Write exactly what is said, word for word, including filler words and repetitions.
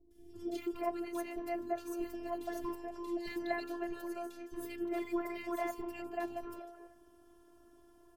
Siempre puede ser perfección, la globalización siempre puede curar.